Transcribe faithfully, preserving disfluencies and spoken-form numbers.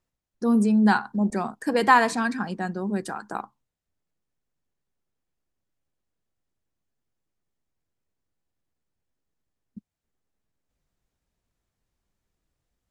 东京的那种特别大的商场一般都会找到。